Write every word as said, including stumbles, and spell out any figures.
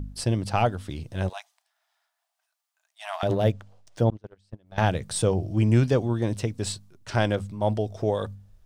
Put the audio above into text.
cinematography, and I like, you know, I like films that are cinematic. So we knew that we were going to take this kind of mumblecore